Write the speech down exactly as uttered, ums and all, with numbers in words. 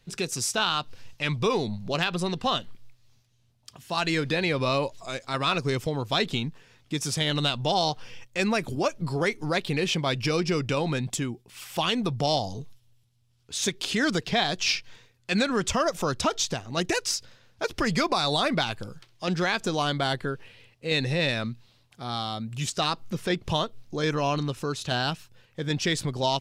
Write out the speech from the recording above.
gets a stop, and boom, what happens on the punt? Fadio Deniobo, ironically a former Viking, gets his hand on that ball. And, like, what great recognition by JoJo Domann to find the ball, secure the catch, and then return it for a touchdown. Like, that's that's pretty good by a linebacker, undrafted linebacker in him. Um, you stop the fake punt later on in the first half, and then Chase McLaughlin